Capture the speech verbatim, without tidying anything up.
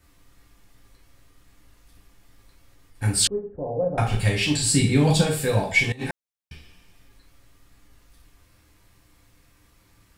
and switch to our web application to see the autofill option in action.